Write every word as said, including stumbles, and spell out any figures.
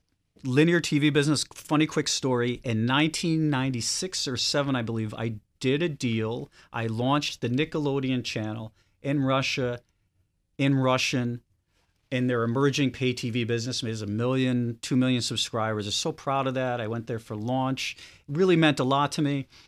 linear T V business, funny quick story. In nineteen ninety-six or seven, I believe, I did a deal. I launched the Nickelodeon channel in Russia, in Russian, in their emerging pay T V business. It was a million, two million subscribers. I'm so proud of that. I went there for launch. It really meant a lot to me.